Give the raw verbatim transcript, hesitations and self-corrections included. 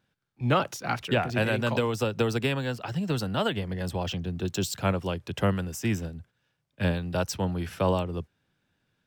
nuts after. Yeah, and, and then there was a there was a game against, I think there was another game against Washington to just kind of like determine the season, and that's when we fell out of the